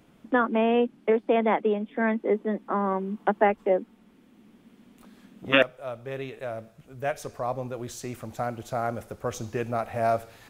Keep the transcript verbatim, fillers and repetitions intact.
It's not made. They're saying that the insurance isn't um, effective. Yeah, uh, Betty, uh, that's a problem that we see from time to time. If the person did not have